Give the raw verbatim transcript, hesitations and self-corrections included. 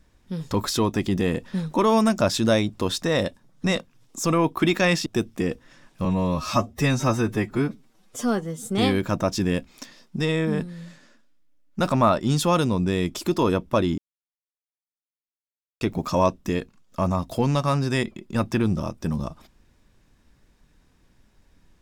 特徴的で、うん、これをなんか主題としてね、それを繰り返してってその発展させていくそうですねっていう形でで、うん、なんかまあ印象あるので聞くとやっぱり結構変わってあなこんな感じでやってるんだっていうのが